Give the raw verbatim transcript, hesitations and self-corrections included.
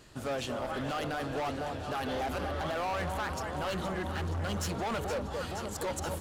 version of the nine ninety-one nine eleven, and there are in fact nine hundred ninety-one of them. It's got a